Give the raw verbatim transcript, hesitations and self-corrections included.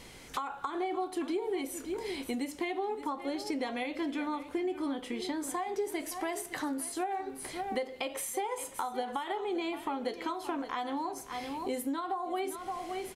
are unable to do this. In this paper published in the American Journal of Clinical Nutrition, scientists expressed concern that excess of the vitamin A form that comes from animals is not always